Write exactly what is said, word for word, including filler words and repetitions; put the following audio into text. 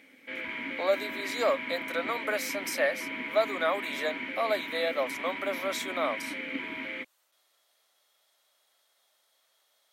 La divisió entre nombres sencers va donar origen a la idea dels nombres racionals.